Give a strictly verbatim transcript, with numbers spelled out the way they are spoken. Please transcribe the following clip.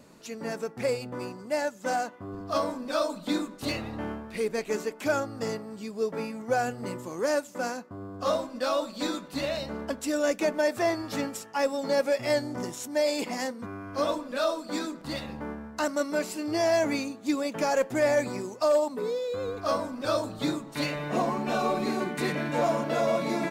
You never paid me, never. Oh no, you didn't. Payback is a coming, you will be running forever. Oh no, you didn't. Until I get my vengeance, I will never end this mayhem. Oh no, you didn't. I'm a mercenary, you ain't got a prayer, you owe me. Oh no, you didn't. Oh no, you didn't. Oh no, you